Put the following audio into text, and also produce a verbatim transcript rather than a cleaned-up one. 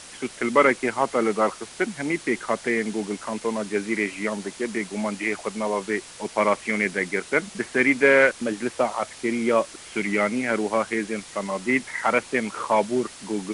تلبرکی هاتا لدارخستن همی پیک هاتین گوگل کانتونا جزیره جیان دکه به گمان جه خودنا و اپراسیون دگرتن بسری ده مجلس عسکری سوریانی هروها هیزن سنادید حرسن خابور گوگل